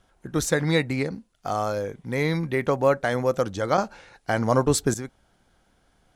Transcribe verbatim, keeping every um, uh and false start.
to send me a D M, uh, name, date of birth, time of birth और जगह and one or two specific